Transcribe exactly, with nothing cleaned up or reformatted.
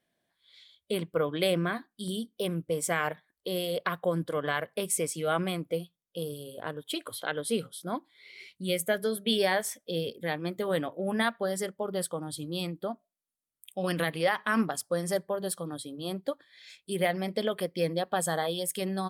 el problema y empezar eh, a controlar excesivamente eh, a los chicos, a los hijos, ¿no? Y estas dos vías, eh, realmente, bueno, una puede ser por desconocimiento, o en realidad ambas pueden ser por desconocimiento, y realmente lo que tiende a pasar ahí es que no